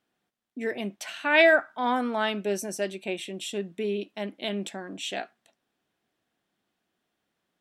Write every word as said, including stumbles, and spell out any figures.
Your entire online business education should be an internship.